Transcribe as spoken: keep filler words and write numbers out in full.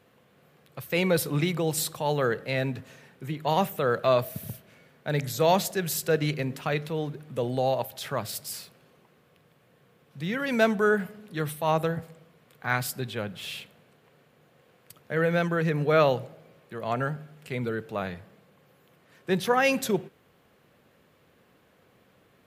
a famous legal scholar and the author of an exhaustive study entitled The Law of Trusts. "Do you remember your father?" asked the judge. "I remember him well, Your Honor," came the reply. Then, trying to